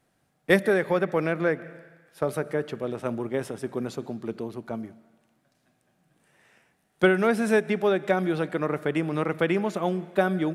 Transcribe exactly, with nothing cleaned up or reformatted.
Este dejó de ponerle salsa ketchup a las hamburguesas y con eso completó su cambio. Pero no es ese tipo de cambios al que nos referimos. Nos referimos a un cambio,